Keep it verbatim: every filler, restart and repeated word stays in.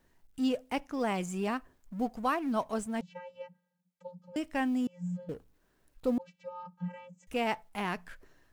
І еклезія буквально означає «покликаний з», тому що грецьке «ек»